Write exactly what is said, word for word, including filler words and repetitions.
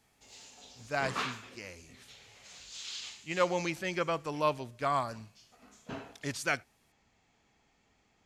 that he gave. You know, when we think about the love of God, it's that